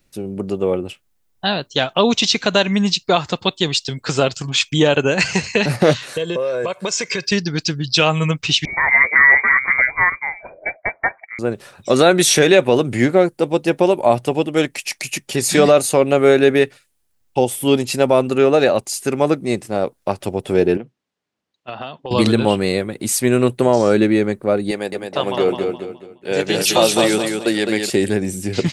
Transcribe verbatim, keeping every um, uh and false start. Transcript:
Burada da vardır. Evet ya, avuç içi kadar minicik bir ahtapot yemiştim kızartılmış bir yerde. Yani Vay. bakması kötüydü, bütün bir canlının pişmiş. Hani, o zaman biz şöyle yapalım. Büyük ahtapot yapalım. Ahtapotu böyle küçük küçük kesiyorlar. Sonra böyle bir tostluğun içine bandırıyorlar ya. Atıştırmalık niyetine ahtapotu verelim. Aha, Bildim mi o olabilir. yemeği? İsmini unuttum ama öyle bir yemek var. Yemedim ama Tamam. gördüm. Ee, Dediğin Biraz çok fazla fazla YouTube'da yemek şeyler izliyorum.